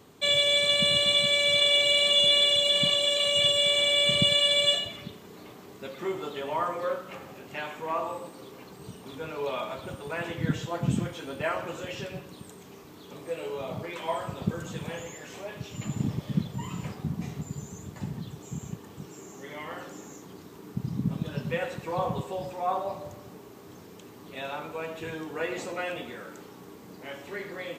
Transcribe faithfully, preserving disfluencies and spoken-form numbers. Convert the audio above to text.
That proved that the alarm worked. The tap throttle. I'm going to, uh, I put the landing gear selector switch in the down position. I'm going to uh, rearm the emergency landing gear switch. Rearm. I'm going to advance the throttle to full throttle. And I'm going to raise the landing gear. I have three green